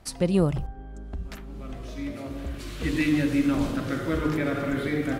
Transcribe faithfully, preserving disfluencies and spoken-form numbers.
superiori. E degna di nota per quello che rappresenta